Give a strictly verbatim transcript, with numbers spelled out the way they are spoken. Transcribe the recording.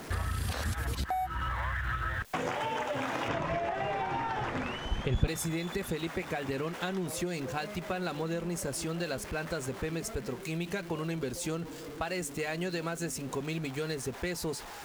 El presidente Felipe Calderón anunció en Jaltipan la modernización de las plantas de Pemex Petroquímica con una inversión para este año de más de cinco mil millones de pesos.